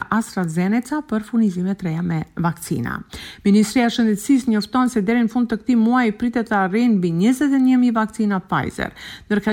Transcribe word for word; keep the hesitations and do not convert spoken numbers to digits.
AstraZeneca për furnizimin e treja me vakcina. Ministria e Shëndetësisë njofton se deri në fund të këtij muaji pritet të arrijë mbi njëzet e një mijë vakcina Pfizer, ndërka